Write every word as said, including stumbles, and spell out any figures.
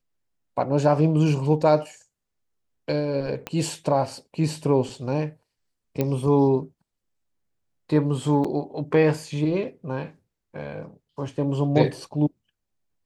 Pá, nós já vimos os resultados eh, que isso traz, que isso trouxe, né? Temos o, temos o, o, o P S G, né? Eh, depois temos um monte É, de clubes